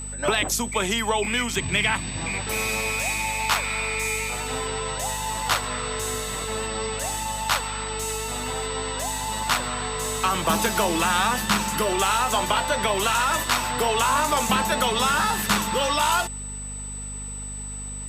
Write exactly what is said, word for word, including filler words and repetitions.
Black superhero music, nigga. I'm about to go live, go live, I'm about to go live, go live, I'm about to go live, go live.